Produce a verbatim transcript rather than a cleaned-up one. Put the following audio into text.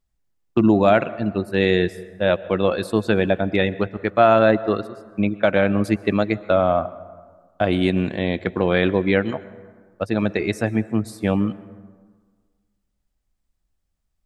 tu lugar, entonces, de acuerdo a eso se ve la cantidad de impuestos que paga y todo eso se tiene que cargar en un sistema que está ahí en, eh, que provee el gobierno. Básicamente esa es mi función